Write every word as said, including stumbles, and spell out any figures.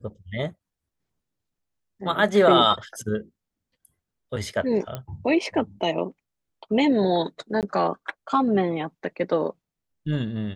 ちょっとね。まあ、味でも、は普通、美味しかっうん、た。美味しかったよ。麺も、なんか、乾麺やったけど、うん